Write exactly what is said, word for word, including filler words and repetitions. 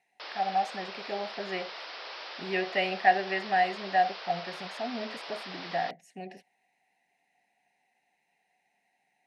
Falo: "Nossa, mas o que que eu vou fazer?". E eu tenho cada vez mais me dado conta, assim, que são muitas possibilidades, muitas